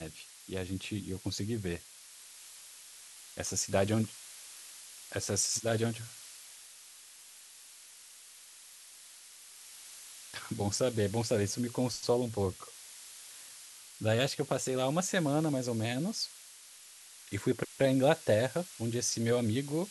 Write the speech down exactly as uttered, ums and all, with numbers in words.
E a gente, eu consegui ver. Essa cidade onde... Essa cidade onde... Bom saber, bom saber. Isso me consola um pouco. Daí acho que eu passei lá uma semana, mais ou menos. E fui pra Inglaterra, onde esse meu amigo